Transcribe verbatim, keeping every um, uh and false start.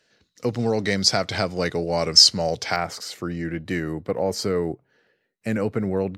open world games have to have like a lot of small tasks for you to do, but also an open world